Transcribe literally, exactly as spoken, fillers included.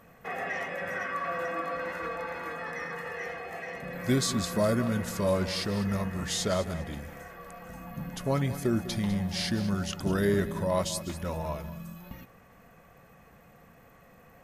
This is Vitamin Fuzz show number seventy. twenty thirteen shimmers gray across the dawn.